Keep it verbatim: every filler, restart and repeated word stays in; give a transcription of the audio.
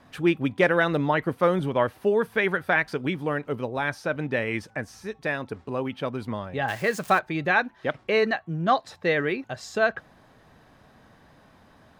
Each week, we get around the microphones with our four favorite facts that we've learned over the last seven days and sit down to blow each other's minds. Yeah, here's a fact for you, Dad. Yep. In knot theory, a circle...